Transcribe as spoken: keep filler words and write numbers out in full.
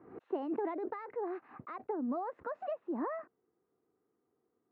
セントラルパークはあともう少しですよ。